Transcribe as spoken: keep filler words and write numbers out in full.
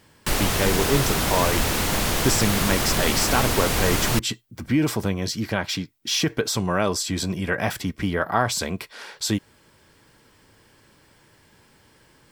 cable into the Pi. This thing makes a static web page, which the beautiful thing is you can actually ship it somewhere else using either F T P or rsync. So you